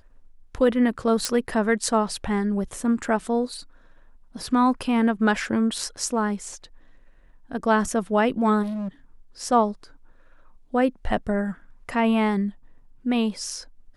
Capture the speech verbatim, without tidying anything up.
Put in a closely covered saucepan with some truffles, a small can of mushrooms sliced, a glass of white wine, salt, white pepper, cayenne, mace,